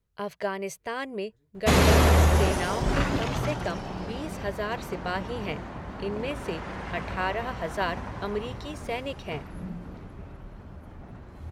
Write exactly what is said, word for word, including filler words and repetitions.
अफ़गानिस्तान में गठबंधन सेनाओं के कम से कम बीस हजार सिपाही हैं, इनमें से अठारह हजार अमरीकी सैनिक हैं।